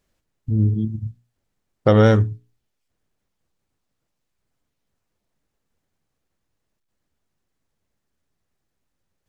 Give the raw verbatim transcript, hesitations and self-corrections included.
مم. تمام.